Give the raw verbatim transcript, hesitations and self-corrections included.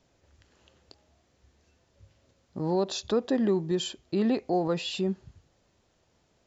вот что ты любишь или овощи